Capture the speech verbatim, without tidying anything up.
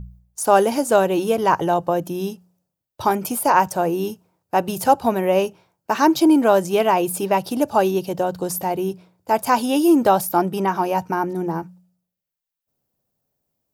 صالح زارعی لعل‌آبادی، پانتیس عطایی و بیتا پومری و همچنین راضیه رئیسی وکیل پای یک دادگستری در تهیه این داستان بی‌نهایت ممنونم.